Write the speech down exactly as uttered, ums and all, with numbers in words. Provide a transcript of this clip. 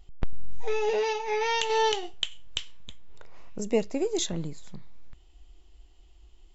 сбер ты видишь алису